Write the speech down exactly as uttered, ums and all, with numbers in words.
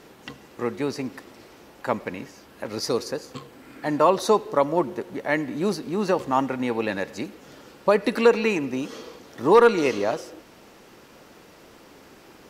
producing companies, resources, and also promote the, and use, use of non-renewable energy, particularly in the rural areas